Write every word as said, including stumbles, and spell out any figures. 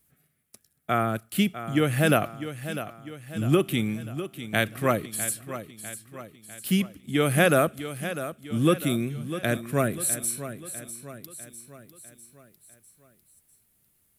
Uh, keep uh, your head up, your head up, your head up, looking, looking at Christ. At Christ. At Christ. Keep your head up, your head up, looking at Christ. At Christ. At Christ. At Christ.